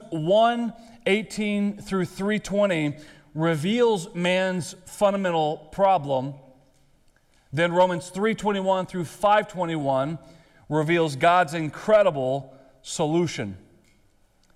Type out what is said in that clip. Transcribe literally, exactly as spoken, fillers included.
one eighteen through three twenty reveals man's fundamental problem. Then Romans three twenty-one through five twenty-one reveals God's incredible solution.